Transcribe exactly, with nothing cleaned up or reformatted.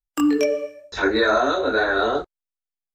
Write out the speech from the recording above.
자기야, 나야.